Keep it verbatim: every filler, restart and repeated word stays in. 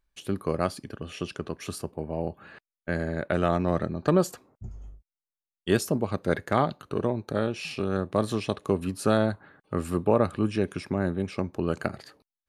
tylko raz i troszeczkę to przystopowało e, Eleanorę. Natomiast jest to bohaterka, którą też e, bardzo rzadko widzę w wyborach ludzi, jak już mają większą pulę kart.